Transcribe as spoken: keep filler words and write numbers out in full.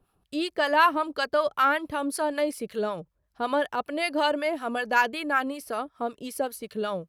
ई कला हम कतहुँ आन ठामसँ नहि सिखलहुँ, हमर अपने घरमे हमर दादी नानीसँ हम ईसब सिखलहुँ।